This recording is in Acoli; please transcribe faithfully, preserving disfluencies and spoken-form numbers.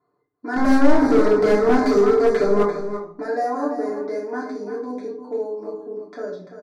Malewa obedo dek ma kiyubo ki ngo. Malewa obedo dek ma kiyubo ki kor ma kum tot.